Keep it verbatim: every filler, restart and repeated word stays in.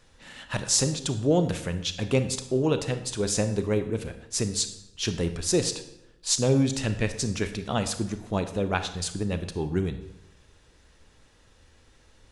had sent to warn the French against all attempts to ascend the great river, since, should they persist, snows, tempests, and drifting ice would requite their rashness with inevitable ruin.